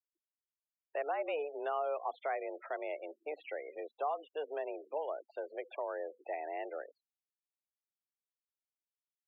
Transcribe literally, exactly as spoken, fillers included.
There may be no Australian Premier in history who's dodged as many bullets as Victoria's Dan Andrews.